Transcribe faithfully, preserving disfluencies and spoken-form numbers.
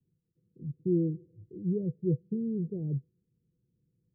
to, yes, receive, God,